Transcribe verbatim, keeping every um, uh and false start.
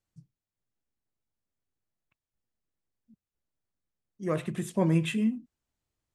E eu acho que principalmente